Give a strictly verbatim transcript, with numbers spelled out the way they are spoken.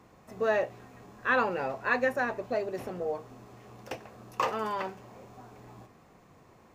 But I don't know. I guess I have to play with it some more. Um,